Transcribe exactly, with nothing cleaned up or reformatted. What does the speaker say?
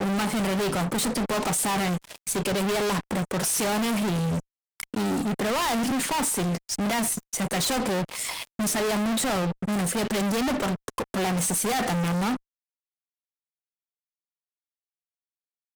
un muffin re rico. Después yo te puedo pasar, si querés, ver las proporciones y, y, y probar, es muy fácil. Mirá, si hasta yo que no sabía mucho, me fui aprendiendo por, por la necesidad también, ¿no?